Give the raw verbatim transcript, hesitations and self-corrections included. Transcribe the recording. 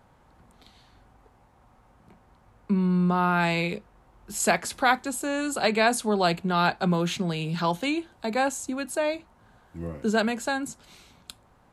my sex practices, I guess, were like not emotionally healthy, I guess you would say. Right. Does that make sense?